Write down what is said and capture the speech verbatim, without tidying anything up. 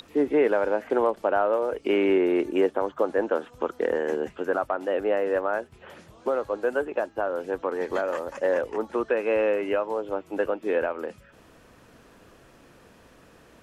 Sí, sí, la verdad es que no hemos parado y, y estamos contentos porque después de la pandemia y demás, bueno, contentos y cansados, ¿eh? Porque claro, eh, un tute que llevamos bastante considerable.